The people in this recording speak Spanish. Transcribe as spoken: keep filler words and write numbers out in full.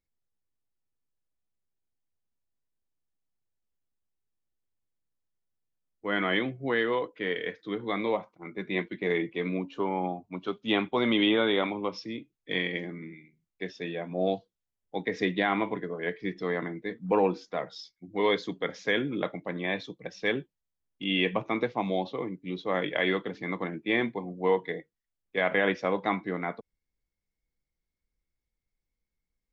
Bueno, hay un juego que estuve jugando bastante tiempo y que dediqué mucho, mucho tiempo de mi vida, digámoslo así, eh, que se llamó, o que se llama, porque todavía existe obviamente, Brawl Stars, un juego de Supercell, la compañía de Supercell, y es bastante famoso, incluso ha, ha ido creciendo con el tiempo, es un juego que, que ha realizado campeonatos